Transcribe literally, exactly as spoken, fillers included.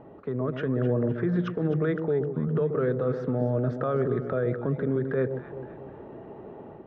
i noćenje u onom fizičkom obliku. Dobro je da smo nastavili taj kontinuitet